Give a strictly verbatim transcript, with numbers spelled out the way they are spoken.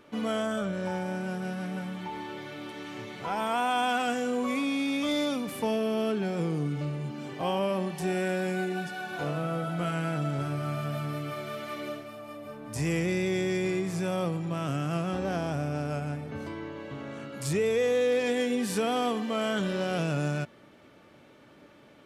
I will follow you all days of my life, days of my life, days of my life.